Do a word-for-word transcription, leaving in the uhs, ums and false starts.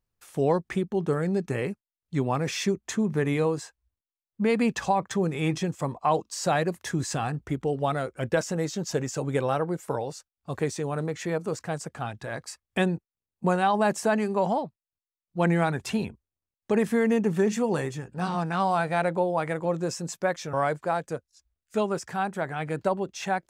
four people during the day. You want to shoot two videos. Maybe talk to an agent from outside of Tucson. People want a, a destination city, so we get a lot of referrals. Okay, so you want to make sure you have those kinds of contacts. And when all that's done, you can go home when you're on a team. But if you're an individual agent, no, no, I got to go, I got to go to this inspection, or I've got to fill this contract, and I got to double check